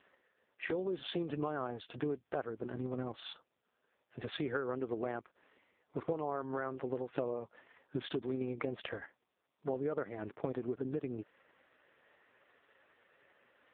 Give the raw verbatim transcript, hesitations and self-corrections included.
She always seemed in my eyes to do it better than anyone else. And to see her under the lamp, with one arm round the little fellow who stood leaning against her, while the other hand pointed with a knitting